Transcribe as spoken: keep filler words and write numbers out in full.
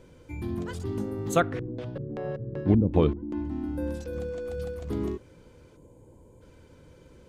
Zack. Wundervoll.